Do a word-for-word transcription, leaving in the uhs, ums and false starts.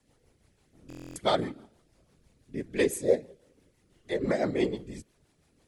disparus, des blessés et même une